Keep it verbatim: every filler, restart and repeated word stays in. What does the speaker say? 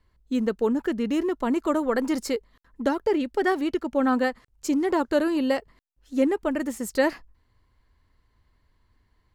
இந்த பொண்ணுக்கு திடீர்னு பனிக்குடம் உடைஞ்சிருச்சு. டாக்டர் இப்பதான் வீட்டுக்கு போனாங்க. சின்ன டாக்டரும் இல்ல. என்ன பண்றது சிஸ்டர்?